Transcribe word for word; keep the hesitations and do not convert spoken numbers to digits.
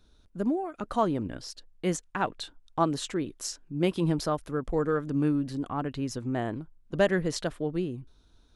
The more a colyumist is out on the streets, making himself the reporter of the moods and oddities of men, the better his stuff will be.